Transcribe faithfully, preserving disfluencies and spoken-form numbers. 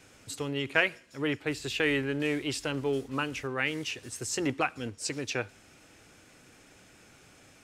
Store in the U K. I'm really pleased to show you the new Istanbul Mantra range. It's the Cindy Blackman signature